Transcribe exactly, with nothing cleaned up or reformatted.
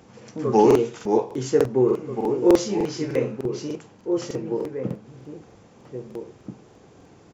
Okay, boat. It's a boat. boat. O C V C bank. See, O C V C bank. Okay, it's a boat.